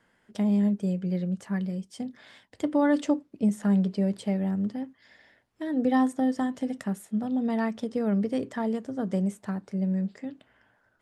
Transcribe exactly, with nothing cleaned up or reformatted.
gereken yer diyebilirim İtalya için. Bir de bu ara çok insan gidiyor çevremde. Yani biraz da özentilik aslında ama merak ediyorum. Bir de İtalya'da da deniz tatili mümkün.